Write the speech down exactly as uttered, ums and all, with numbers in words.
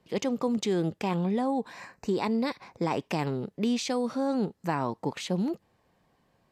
ở trong công trường càng lâu thì anh á, lại càng đi sâu hơn vào cuộc sống.